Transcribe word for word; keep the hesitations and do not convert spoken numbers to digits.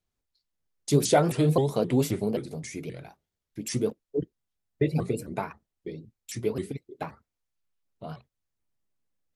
就乡村风和都市风的这种区别了，就区别非常非常大，对，区别会非常大啊。